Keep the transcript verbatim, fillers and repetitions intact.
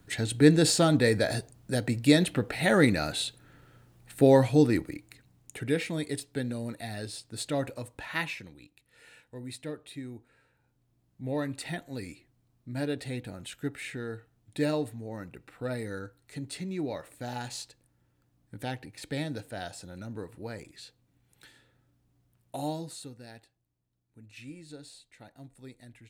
which has been the Sunday that, that begins preparing us for Holy Week. Traditionally, it's been known as the start of Passion Week, where we start to more intently meditate on Scripture, delve more into prayer, continue our fast, in fact, expand the fast in a number of ways. All so that when Jesus triumphantly enters